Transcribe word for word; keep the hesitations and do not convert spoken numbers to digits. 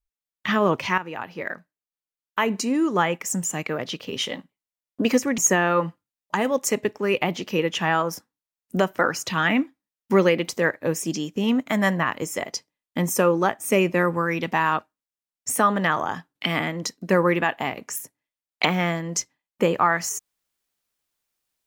have a little caveat here. I do like some psychoeducation because we're so I will typically educate a child the first time related to their O C D theme, and then that is it. And so let's say they're worried about salmonella and they're worried about eggs and they are